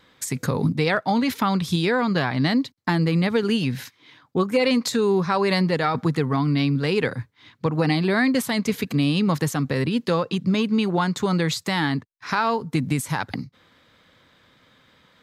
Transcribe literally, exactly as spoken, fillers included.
Mexico. They are only found here on the island, and they never leave. We'll get into how it ended up with the wrong name later. But when I learned the scientific name of the San Pedrito, it made me want to understand, how did this happen?